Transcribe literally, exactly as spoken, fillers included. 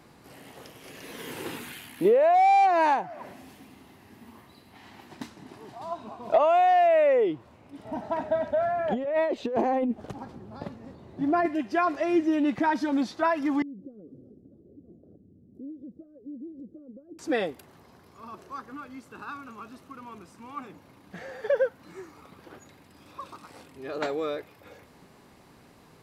Yeah! Oi! Yeah, Shane! You made the jump easy and you crashed on the straight, you weird cunt. You hit your front, you hit your front brakes, man. Oh fuck, I'm not used to having them, I just put them on this morning. Yeah, they work.